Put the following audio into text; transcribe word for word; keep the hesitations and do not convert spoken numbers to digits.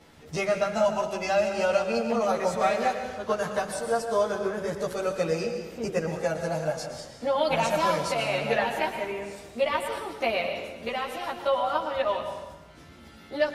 Llegan tantas oportunidades y ahora mismo nos acompaña con las cápsulas todos los lunes de Esto Fue Lo Que Leí y tenemos que darte las gracias. No, gracias, gracias a ustedes. Gracias, gracias a ustedes. Gracias a todos los...